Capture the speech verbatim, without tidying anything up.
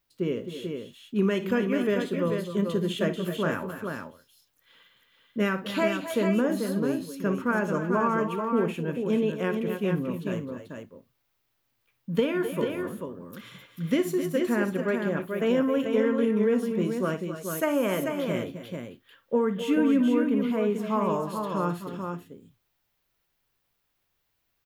dish. You may cut your vegetables into the shape of flowers. Now, cakes and most sweets comprise a large portion of any after-funeral table. Therefore, this is the time to break out family heirloom recipes like sad cake or Julia Morgan Hayes Hall's toffee.